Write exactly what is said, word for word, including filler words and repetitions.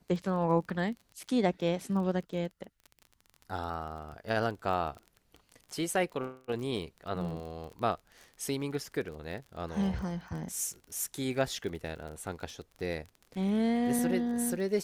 って人の方が多くない？スキーだけスノボだけって。ああ、いやなんか小さい頃にあうん。のーまあスイミングスクールのね、あはいのはいはい。ース、スキー合宿みたいなの参加しとって、えでそれそー、れで